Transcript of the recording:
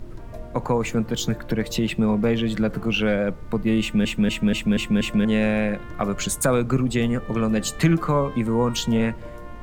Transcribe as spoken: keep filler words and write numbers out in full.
okołoświątecznych, które chcieliśmy obejrzeć, dlatego że podjęliśmy śmy, śmy, śmy, śmy, śmy, nie, aby przez cały grudzień oglądać tylko i wyłącznie